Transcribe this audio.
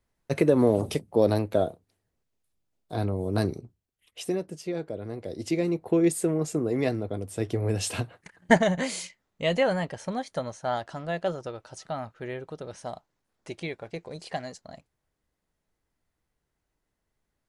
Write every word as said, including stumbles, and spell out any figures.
だけでも結構なんか、あの、何人によって違うから、なんか一概にこういう質問するの意味あんのかなって最近思い出した。いや、でもなんかその人のさ、考え方とか価値観が触れることがさ、できるから結構いい機会なんじゃない？